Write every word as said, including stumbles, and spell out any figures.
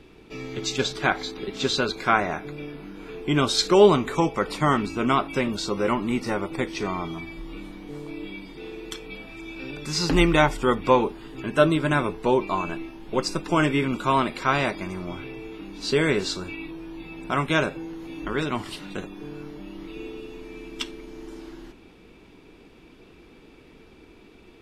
It's just text. It just says kayak. You know, skull and cope are terms. They're not things, so they don't need to have a picture on them. This is named after a boat, and it doesn't even have a boat on it. What's the point of even calling it kayak anymore? Seriously. I don't get it. I really don't get it.